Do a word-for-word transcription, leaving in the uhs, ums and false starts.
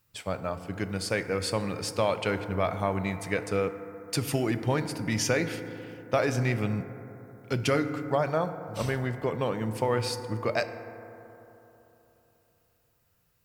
Right now, for goodness sake, there was someone at the start joking about how we needed to get to, to forty points to be safe. That isn't even a joke right now. I mean, we've got Nottingham Forest, we've got...